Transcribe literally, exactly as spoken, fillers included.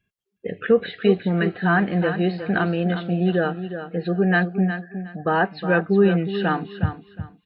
Der Klub spielt momentan in der höchsten armenischen Liga, der sogenannten Bats Raguin Sham.